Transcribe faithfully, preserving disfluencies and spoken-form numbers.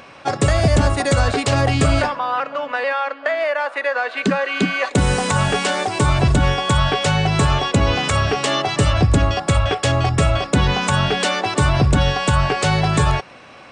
तेरा सिरे दा शिकारी मार दूं मैं यार तेरा सिरे दा शिकारी